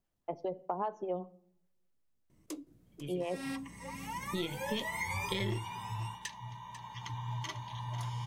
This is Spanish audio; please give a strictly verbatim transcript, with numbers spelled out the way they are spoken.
a su espacio Y, y es, y es que el,